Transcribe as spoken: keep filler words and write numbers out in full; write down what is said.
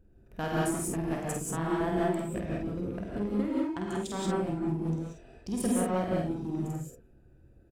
Gerade was ist dann bei das Zahlen, anzuschauen, diese Wörter